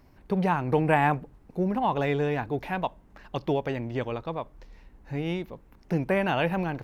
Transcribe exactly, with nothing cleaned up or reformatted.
ทุกอย่างโรงแรมกูไม่ต้องออกอะไรเลยอ่ะกูแค่แบบเอาตัวไปอย่างเดียวแล้วก็แบบเฮ้ยแบบตื่นเต้นอ่ะแล้วได้ทำงานกับ